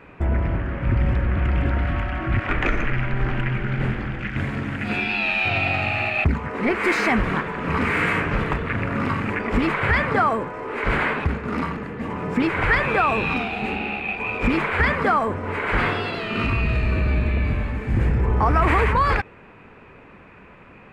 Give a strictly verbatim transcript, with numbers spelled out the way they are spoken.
Lift to Shempa. Flipendo! Flipendo! Flipendo! Allo Homo!